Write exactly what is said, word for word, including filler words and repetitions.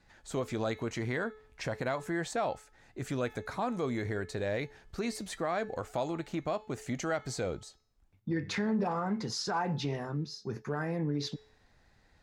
So if you like what you hear, check it out for yourself. If you like the convo you hear today, please subscribe or follow to keep up with future episodes. You're turned on to Side Jams with Brian Reese.